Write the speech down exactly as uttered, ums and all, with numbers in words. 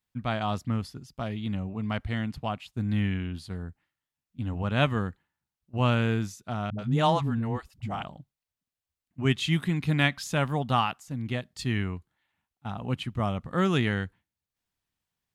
by osmosis, by, you know, when my parents watched the news or, you know, whatever, was uh, the Oliver North trial, which you can connect several dots and get to uh, what you brought up earlier.